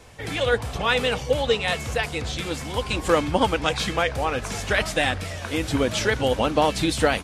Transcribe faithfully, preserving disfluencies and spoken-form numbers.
Fielder, Twyman holding at second. She was looking for a moment like she might want to stretch that into a triple. One ball, two strikes.